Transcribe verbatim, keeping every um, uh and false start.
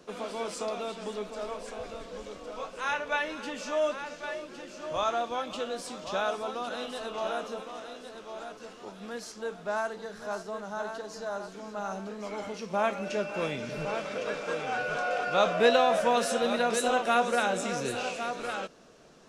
رفقا سادات بزرگتران اربعین که شد کاروان که رسید کربلا این عبارت مثل برگ خزان هر کسی از اون محمل نقا خوشو پرت میکرد پایین و بلا فاصله میرفت سر قبر عزیزش.